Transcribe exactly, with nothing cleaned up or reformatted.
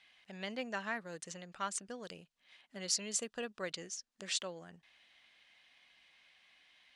and mending the high roads is an impossibility, and as soon as they put up bridges, they're stolen.